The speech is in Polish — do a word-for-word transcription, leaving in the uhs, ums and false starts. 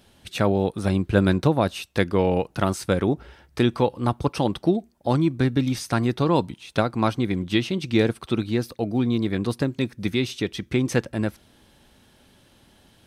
chciało zaimplementować tego transferu, tylko na początku oni by byli w stanie to robić, tak? Masz, nie wiem, dziesięć gier, w których jest ogólnie, nie wiem, dostępnych dwieście czy pięćset N F T.